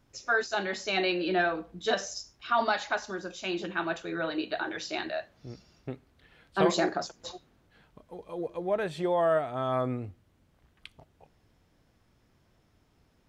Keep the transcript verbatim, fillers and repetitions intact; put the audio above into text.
first understanding, you know, just how much customers have changed and how much we really need to understand it. Mm-hmm. So understand customers. What is your um,